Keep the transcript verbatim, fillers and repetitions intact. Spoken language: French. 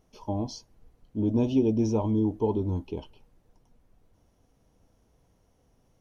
France, le navire est désarmé au port de Dunkerque.